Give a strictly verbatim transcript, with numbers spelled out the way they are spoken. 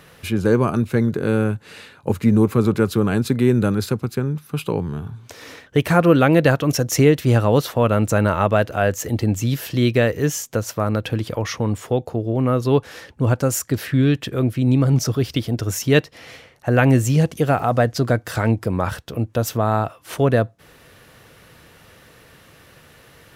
Wenn er selber anfängt, äh, auf die Notfallsituation einzugehen, dann ist der Patient verstorben. Ja. Ricardo Lange, der hat uns erzählt, wie herausfordernd seine Arbeit als Intensivpfleger ist. Das war natürlich auch schon vor Corona so. Nur hat das gefühlt irgendwie niemanden so richtig interessiert. Herr Lange, Sie hat Ihre Arbeit sogar krank gemacht und das war vor der